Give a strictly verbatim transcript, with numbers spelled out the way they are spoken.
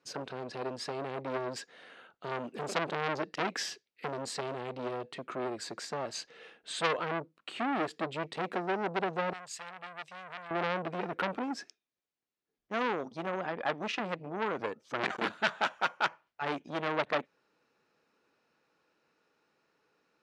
sometimes had insane ideas, um, and sometimes it takes an insane idea to create a success. So I'm curious, did you take a little bit of that insanity with you when you went on to the other companies? No, you know, I, I wish I had more of it, frankly. I, you know, like I